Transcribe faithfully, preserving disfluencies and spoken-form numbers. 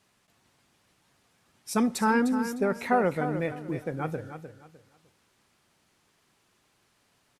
Sometimes, Sometimes their caravan, their caravan met with another. another.